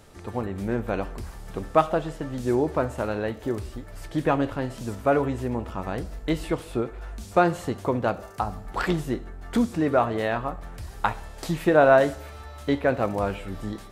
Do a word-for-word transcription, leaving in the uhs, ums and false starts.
qui auront les mêmes valeurs que vous. Donc partagez cette vidéo, pensez à la liker aussi, ce qui permettra ainsi de valoriser mon travail. Et sur ce, pensez comme d'hab à briser toutes les barrières, à kiffer la life. Et quant à moi, je vous dis